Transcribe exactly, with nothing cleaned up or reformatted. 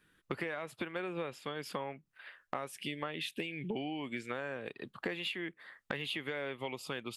Porque as primeiras versões são as que mais têm bugs, né? Porque a gente, a gente vê a evolução aí do